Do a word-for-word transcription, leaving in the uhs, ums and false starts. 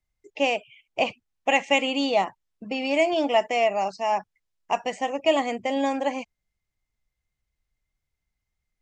que es, preferiría vivir en Inglaterra, o sea, a pesar de que la gente en Londres